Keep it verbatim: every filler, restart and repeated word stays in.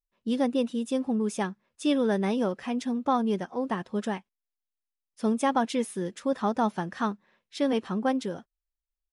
一段电梯监控录像记录了男友堪称暴虐的殴打拖拽，从家暴致死、出逃到反抗，身为旁观者，